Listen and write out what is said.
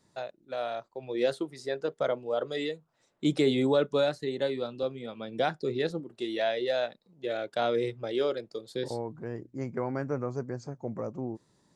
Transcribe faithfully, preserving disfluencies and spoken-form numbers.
la- las comodidades suficientes para mudarme bien y que yo igual pueda seguir ayudando a mi mamá en gastos y eso, porque ya ella ya cada vez es mayor, entonces Ok. ¿Y en qué momento entonces piensas comprar tu?